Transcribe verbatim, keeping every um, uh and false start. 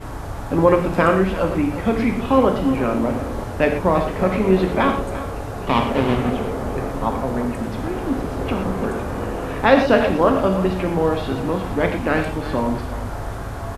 and one of the founders of the country politan genre that crossed country music back pop arrangements with pop arrangements. It's such a hard word. As such, one of Mister Morris's most recognizable songs